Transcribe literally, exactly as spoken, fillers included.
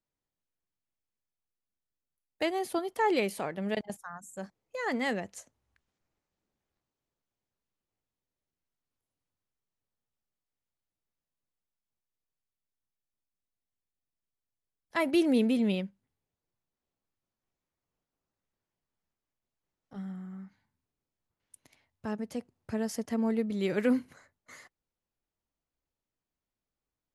Ben en son İtalya'yı sordum, Rönesans'ı. Yani evet. Ay bilmeyeyim bilmeyeyim. Aa, ben bir tek parasetamolü biliyorum.